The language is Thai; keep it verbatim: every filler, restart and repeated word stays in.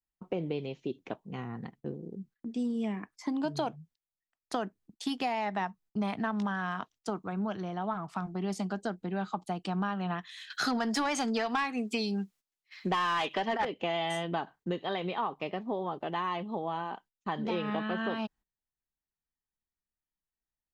เป็นเบเนฟิตกับงานอ่ะเออดีอ่ะฉันก็จดจดที่แกแบบแนะนำมาจดไว้หมดเลยระหว่างฟังไปด้วยฉันก็จดไปด้วยขอบใจแกมากเลยนะคือมันช่วยฉันเยอะมากจริงๆได้ก็ถ้าเกิดแกแบบนึกอะไรไม่ออกแกก็โทรมาก็ได้เพราะว่าฉันเองก็ประสบ